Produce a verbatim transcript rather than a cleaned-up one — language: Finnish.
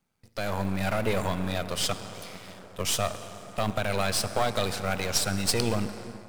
hommia, radiohommia tuossa tuossa tamperelaisessa paikallisradiossa, niin silloin